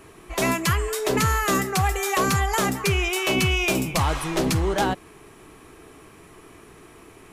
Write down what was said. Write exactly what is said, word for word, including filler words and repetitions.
बाजू